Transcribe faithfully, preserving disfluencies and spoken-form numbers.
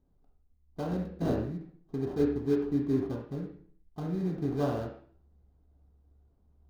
Bind M to the face of which we do something, I mean a desire.